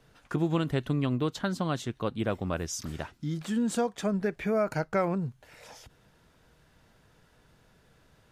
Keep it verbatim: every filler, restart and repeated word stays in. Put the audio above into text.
그 부분은 대통령도 찬성하실 것이라고 말했습니다. 이준석 전 대표와 가까운